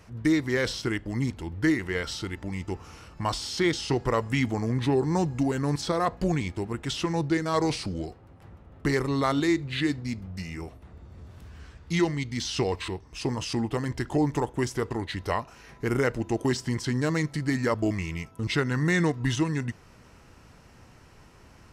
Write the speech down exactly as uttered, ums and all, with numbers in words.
deve essere punito, deve essere punito, ma se sopravvivono un giorno o due non sarà punito perché sono denaro suo, per la legge di Dio. Io mi dissocio, sono assolutamente contro a queste atrocità e reputo questi insegnamenti degli abomini. Non c'è nemmeno bisogno di